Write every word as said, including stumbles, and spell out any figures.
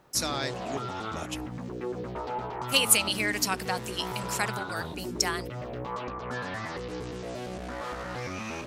Side. Gotcha. Hey, it's Amy here to talk about the incredible work being done